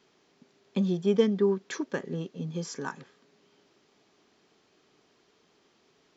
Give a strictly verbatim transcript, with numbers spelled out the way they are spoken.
and he didn't do too badly in his life.